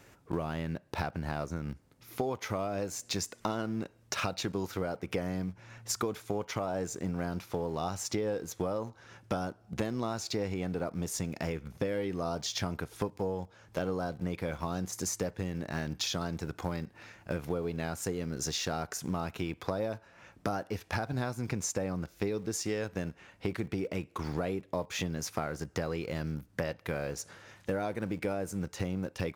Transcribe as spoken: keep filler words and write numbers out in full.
Ryan Papenhuyzen. Four tries, just untouchable throughout the game. Scored four tries in round four last year as well, but then last year he ended up missing a very large chunk of football that allowed Nicho Hynes to step in and shine to the point of where we now see him as a Sharks marquee player. But if Papenhuyzen can stay on the field this year, then he could be a great option as far as a Dally M bet goes. There are going to be guys in the team that take